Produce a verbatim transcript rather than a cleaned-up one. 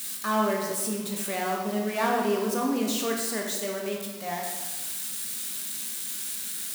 Hours it seemed to Frale, but in reality it was only a short search they were making there.